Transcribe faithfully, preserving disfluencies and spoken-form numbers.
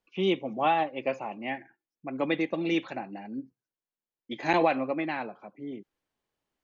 พี่ผมว่าเอกสารเนี้ยมันก็ไม่ได้ต้องรีบขนาดนั้นอีกห้าวันมันก็ไม่นานหรอกครับพี่